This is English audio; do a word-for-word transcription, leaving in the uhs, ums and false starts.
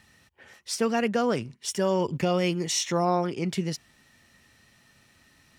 still got it going, still going strong into this